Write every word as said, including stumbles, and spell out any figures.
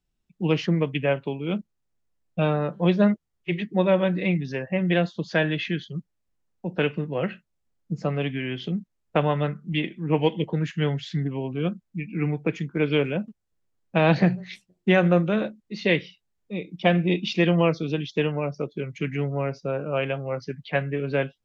Ulaşım da bir dert oluyor. Ee, o yüzden hibrit model bence en güzeli. Hem biraz sosyalleşiyorsun. O tarafı var. İnsanları görüyorsun. Tamamen bir robotla konuşmuyormuşsun gibi oluyor. Remote'da çünkü biraz öyle. Ee, bir yandan da şey e, kendi işlerim varsa, özel işlerim varsa atıyorum çocuğum varsa, ailem varsa, kendi özel